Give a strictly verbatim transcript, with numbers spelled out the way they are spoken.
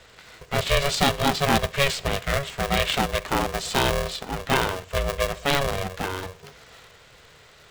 As Jesus said, blessed are the peacemakers, for they shall be called the sons of God. They will be the family of God.